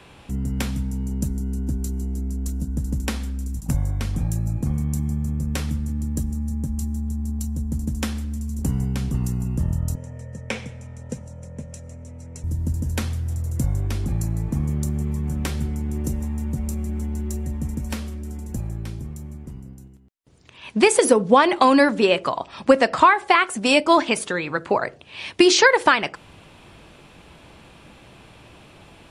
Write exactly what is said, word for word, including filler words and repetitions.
This is a one-owner vehicle with a Carfax Vehicle History Report. Be sure to find a